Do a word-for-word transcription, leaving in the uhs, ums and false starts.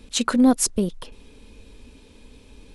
She could not speak.